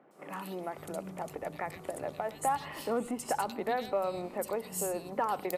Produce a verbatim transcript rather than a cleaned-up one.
გამიმართლა თავპირებ გაგრძელებას და როდის აპირებ თქოს დააპირებ